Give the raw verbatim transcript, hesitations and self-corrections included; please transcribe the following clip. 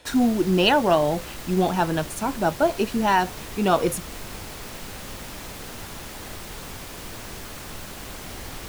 too narrow, you won't have enough to talk about. But if you have, you know, it's